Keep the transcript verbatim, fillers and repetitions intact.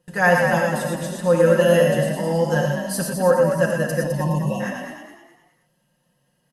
guys about to switch to Toyota and just all the support and stuff that's going to come with that.